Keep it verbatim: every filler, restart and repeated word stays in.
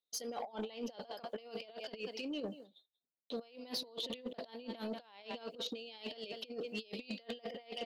जैसे मैं ऑनलाइन ज्यादा कपड़े वगैरह खरीदती नहीं हूँ, तो वही मैं सोच रही हूँ पता नहीं ढंग का आएगा कुछ नहीं आएगा, लेकिन ये भी डर लग रहा है कि